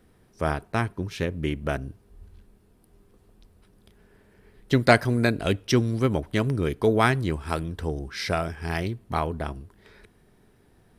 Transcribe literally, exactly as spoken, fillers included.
và ta cũng sẽ bị bệnh. Chúng ta không nên ở chung với một nhóm người có quá nhiều hận thù, sợ hãi, bạo động.